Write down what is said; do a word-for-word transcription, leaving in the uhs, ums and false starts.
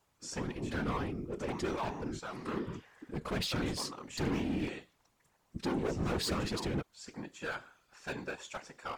denying that they do happen. The question is, do we do what most scientists do? Signature Fender Stratocaster.